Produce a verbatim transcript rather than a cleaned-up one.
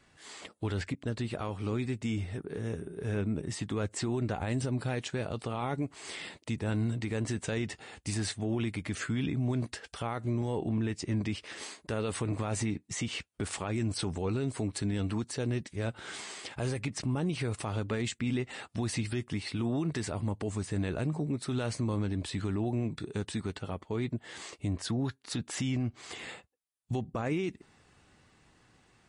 Oder es gibt natürlich auch Leute, die äh, äh, Situationen der Einsamkeit schwer ertragen, die dann die ganze Zeit dieses wohlige Gefühl im Mund tragen, nur um letztendlich da davon quasi sich befreien zu wollen. Funktionieren tut's ja nicht, ja. Also da gibt's mancherfache Beispiele, wo es sich wirklich lohnt, das auch mal professionell angucken zu lassen, weil man den Psychologen, äh, Psychotherapeuten hinzuzuziehen. Wobei